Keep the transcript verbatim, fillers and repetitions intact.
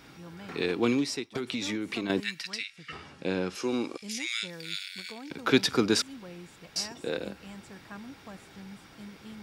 Uh, when we say Turkey's European identity, uh, from, from uh, critical discourse, uh,